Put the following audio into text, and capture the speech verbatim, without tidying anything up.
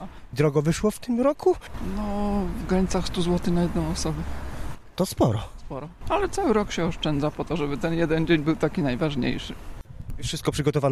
Drogo wyszło w tym roku? No, w granicach sto złotych na jedną osobę. To sporo. Sporo. Ale cały rok się oszczędza po to, żeby ten jeden dzień był taki najważniejszy. Wszystko przygotowane